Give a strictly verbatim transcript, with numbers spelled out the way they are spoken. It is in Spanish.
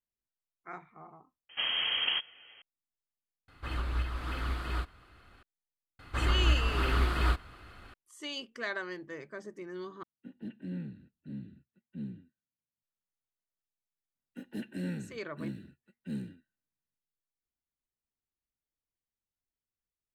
Ajá. Sí. Sí, claramente, calcetines mojados. Sí, ropa in